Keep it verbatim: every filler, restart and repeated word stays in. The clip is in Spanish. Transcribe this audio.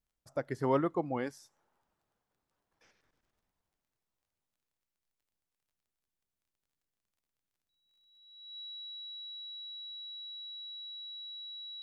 hasta que se vuelve como es.